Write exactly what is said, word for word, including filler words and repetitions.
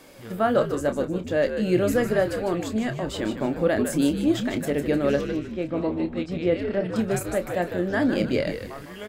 Dwa loty zawodnicze i rozegrać łącznie osiem konkurencji. Mieszkańcy regionu olesztyńskiego mogli podziwiać prawdziwy spektakl na niebie.